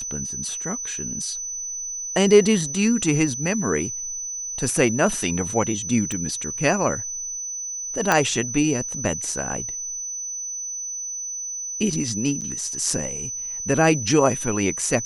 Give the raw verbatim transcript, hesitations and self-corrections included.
husband's instructions, and it is due to his memory, to say nothing of what is due to Mister Keller, that I should be at the bedside. It is needless to say that I joyfully accepted